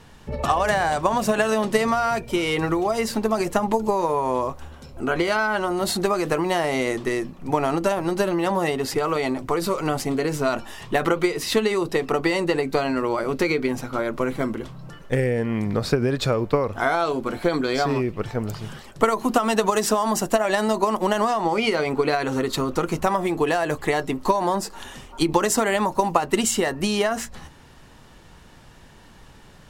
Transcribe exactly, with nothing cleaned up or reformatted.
Ahora vamos a hablar de un tema que en Uruguay es un tema que está un poco... En realidad no, no es un tema que termina de... de bueno, no, no terminamos de dilucidarlo bien. Por eso nos interesa dar. La propiedad, si yo le digo a usted propiedad intelectual en Uruguay, ¿usted qué piensa, Javier, por ejemplo? Eh, no sé, derecho de autor. Agadu, por ejemplo, digamos. Sí, por ejemplo, sí. Pero justamente por eso vamos a estar hablando con una nueva movida vinculada a los derechos de autor, que está más vinculada a los Creative Commons. Y por eso hablaremos con Patricia Díaz.